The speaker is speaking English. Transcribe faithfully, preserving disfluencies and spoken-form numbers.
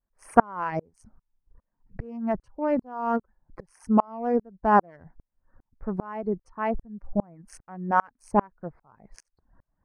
Size. Being a toy dog, the smaller the better, provided type and points are not sacrificed.